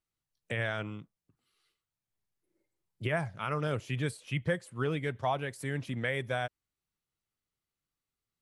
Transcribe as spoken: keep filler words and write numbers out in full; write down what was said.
And yeah, I don't know. She just, she picks really good projects too. And she made that